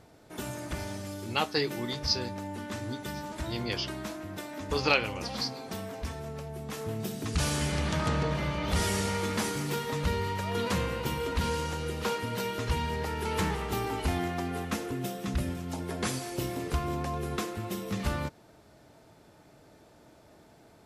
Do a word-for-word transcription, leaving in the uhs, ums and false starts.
Na tej ulicy nikt nie mieszka. Pozdrawiam Was wszystkich.